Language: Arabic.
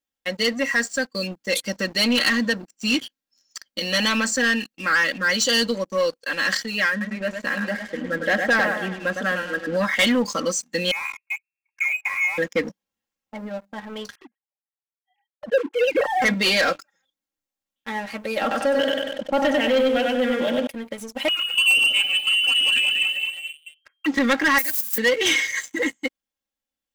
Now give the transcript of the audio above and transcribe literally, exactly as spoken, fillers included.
اعدادي حاسه كنت كانت الدنيا اهدى بكتير، ان انا مثلا مع معليش اي ضغوطات، انا اخري عندي بس انجح في المدرسه، اجيب مثلا مجموع حلو وخلاص الدنيا على كده. ايوه فاهمك. تحبي ايه اكتر؟ انا بحب ايه اكتر؟ فتره اعدادي برضه زي ما بقول لك كانت لذيذه. بحب انت فاكره حاجه في ابتدائي؟